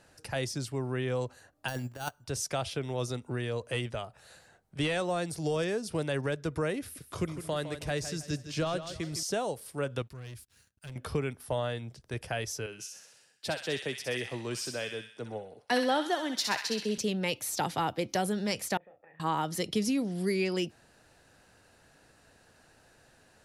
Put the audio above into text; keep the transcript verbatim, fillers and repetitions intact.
cases were real, and that discussion wasn't real either. The airline's lawyers, when they read the brief, couldn't, couldn't find, find the cases. The, cases. the, the judge, judge himself read the brief and couldn't find the cases. ChatGPT hallucinated them all. I love that when ChatGPT makes stuff up, it doesn't make stuff up by halves. It gives you really